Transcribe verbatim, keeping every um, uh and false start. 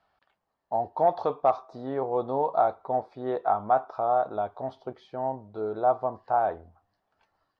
En contrepartie, Renault a confié à Matra la construction de l'Avantime.